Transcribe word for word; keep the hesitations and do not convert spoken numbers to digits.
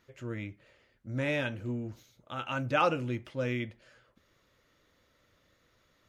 victory man who uh, undoubtedly played